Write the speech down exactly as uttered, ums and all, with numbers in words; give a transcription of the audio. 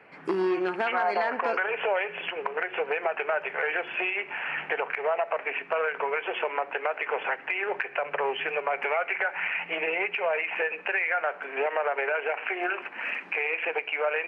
Y nos da un adelanto. El congreso es un congreso de matemáticos. Ellos sí, de los que van a participar del congreso son matemáticos activos que están produciendo matemáticas, y de hecho ahí se entrega la que se llama la medalla Fields, que es el equivalente